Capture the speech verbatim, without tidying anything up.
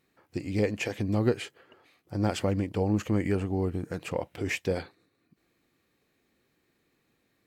that you get in chicken nuggets, and that's why McDonald's came out years ago and, and sort of pushed the